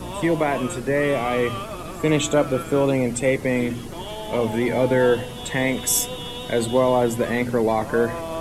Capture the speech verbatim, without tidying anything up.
Keel batten. Today I finished up the fielding and taping of the other tanks as well as the anchor locker.